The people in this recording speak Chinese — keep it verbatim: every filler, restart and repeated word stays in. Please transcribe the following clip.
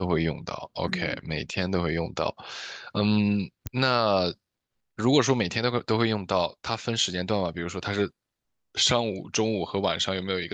都会用到。OK，嗯每天都会用到。嗯，那如果说每天都会都会用到，它分时间段嘛？比如说它是上午、中午和晚上有没有一个